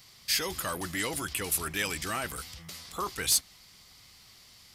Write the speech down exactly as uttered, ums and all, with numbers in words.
Show car would be overkill for a daily driver. Purpose.